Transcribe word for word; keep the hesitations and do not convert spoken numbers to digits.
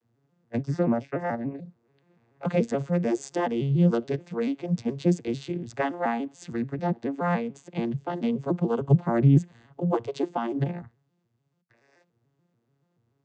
Thank you so much for having me. Okay, so for this study, you looked at three contentious issues: gun rights, reproductive rights, and funding for political parties. What did you find there?